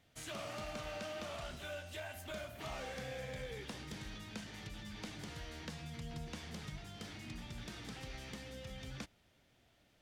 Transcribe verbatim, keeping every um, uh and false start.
Schon wird jetzt befreit.